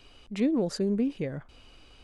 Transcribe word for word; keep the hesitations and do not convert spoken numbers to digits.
June will soon be here.